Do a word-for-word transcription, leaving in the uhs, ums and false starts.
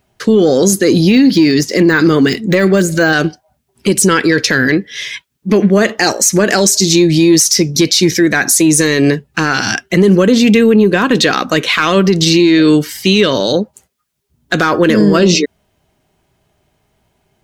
tools that you used in that moment. There was the, it's not your turn. But what else? What else did you use to get you through that season? Uh, and then what did you do when you got a job? Like, how did you feel about when it mm. was your